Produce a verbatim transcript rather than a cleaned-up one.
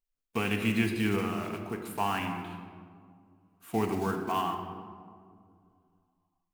But if you just do a, a quick find for the word bomb,